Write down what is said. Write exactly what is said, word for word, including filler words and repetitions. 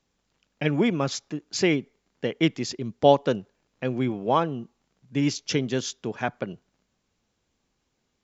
And we must say that it is important and we want these changes to happen.